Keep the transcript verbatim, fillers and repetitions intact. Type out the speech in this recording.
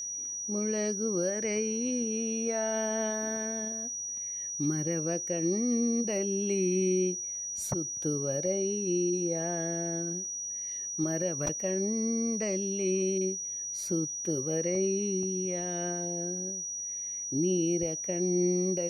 ಮುಳಗುವರಯ್ಯ ಮರವ ಕಂಡಲ್ಲಿ ಸುತ್ತುವರಯ್ಯ ಮರವ ಕಂಡಲ್ಲಿ ಸುತ್ತುವರಯ್ಯ ನೀರ ಕಂಡಲ್ಲಿ